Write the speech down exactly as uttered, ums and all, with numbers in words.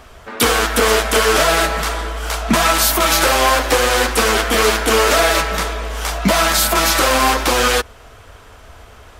Max Verstappen.